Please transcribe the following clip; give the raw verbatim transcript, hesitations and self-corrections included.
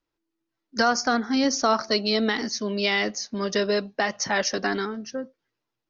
داستانهای ساختگی معصومیت موجب بدتر شدن آن شد.